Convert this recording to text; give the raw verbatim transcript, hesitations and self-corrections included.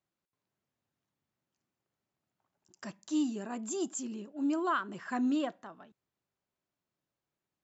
какие родители у миланы хаметовой